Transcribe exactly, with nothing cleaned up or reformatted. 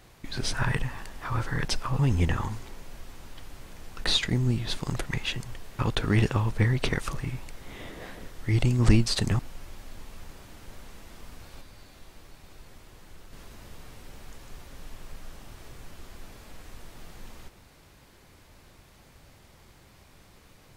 aside. However, it's owing, you know, extremely useful information. How to read it all very carefully. Reading leads to no.